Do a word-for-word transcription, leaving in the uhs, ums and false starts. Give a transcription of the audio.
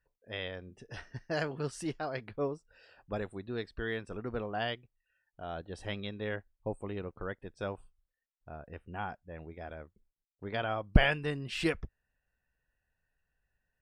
and we'll see how it goes. But if we do experience a little bit of lag, uh, just hang in there. Hopefully it'll correct itself. Uh, if not, then we gotta we gotta abandon ship.